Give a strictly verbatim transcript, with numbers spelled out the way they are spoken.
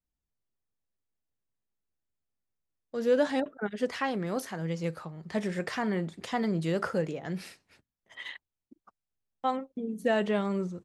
我觉得很有可能是他也没有踩到这些坑，他只是看着看着你觉得可怜，帮你一下这样子。